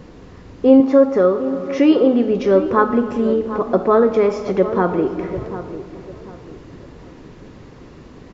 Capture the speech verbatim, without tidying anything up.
In total, three individuals publicly apologized to the public.